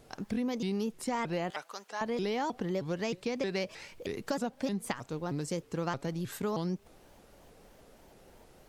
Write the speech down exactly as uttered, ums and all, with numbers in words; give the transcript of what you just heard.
Prima di iniziare a raccontare le opere, le vorrei chiedere eh, cosa ha pensato quando si è trovata di fronte